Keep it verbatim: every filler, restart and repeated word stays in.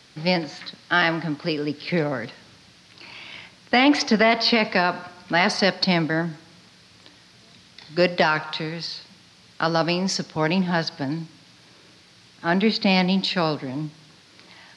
Convinced I'm completely cured. Thanks to that checkup last September, good doctors, a loving, supporting husband, understanding children,